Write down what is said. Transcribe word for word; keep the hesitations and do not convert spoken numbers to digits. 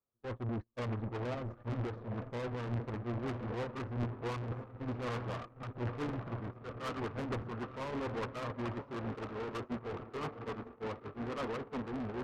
Porta do Estado de Goiás, Henderson de Paula, entregou hoje obras e uniformes em Jarajá. Acompanhe o secretário Henderson de Paula. Boa tarde. Hoje foi uma entrega de obras importantes para os postos em Jaraguá e também